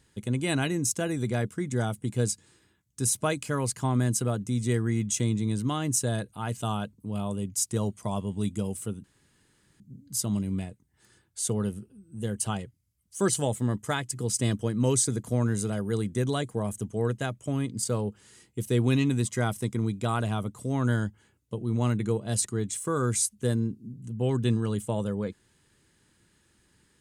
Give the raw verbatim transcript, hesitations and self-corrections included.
And again, I didn't study the guy pre-draft because despite Carroll's comments about D J Reed changing his mindset, I thought, well, they'd still probably go for someone who met sort of their type. First of all, from a practical standpoint, most of the corners that I really did like were off the board at that point. And so if they went into this draft thinking we got to have a corner, but we wanted to go Eskridge first, then the board didn't really fall their way.